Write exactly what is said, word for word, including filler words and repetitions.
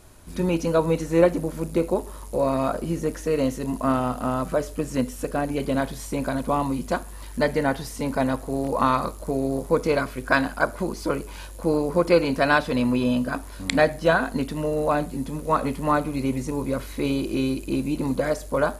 tumeeting gavumenti zera gibuvuddeko his excellency uh, uh, vice president sekandi yajja natusinkana twamuyita najja natusinkana ku uh, ku hotel africana uh, ku, sorry ku hotel international Muyenga mm. najja nitumwanjulira ebizibu byaffe ebiri mu diaspora